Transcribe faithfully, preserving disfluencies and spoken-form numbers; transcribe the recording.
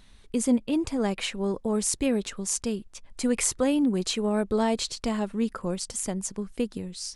is an intellectual or spiritual state, to explain which you are obliged to have recourse to sensible figures.